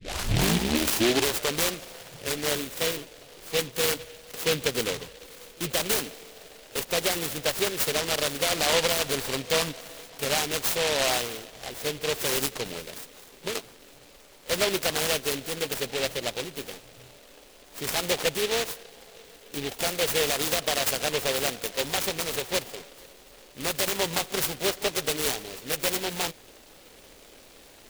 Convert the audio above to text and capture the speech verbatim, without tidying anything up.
Libros también en el Fuente, Fuente del Oro. Y también está ya en licitación y será una realidad la obra del frontón que da anexo al, al centro Federico Muelas. Bueno, es la única manera que entiendo que se puede hacer la política, fijando objetivos y buscándose la vida para sacarlos adelante, con más o menos esfuerzo. No tenemos más presupuesto que teníamos, no tenemos más...